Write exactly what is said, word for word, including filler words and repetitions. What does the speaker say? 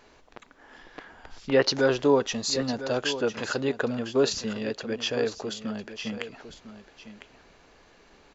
Я тебя жду очень сильно, так что приходи ко мне в гости, я тебе чай и вкусные печеньки.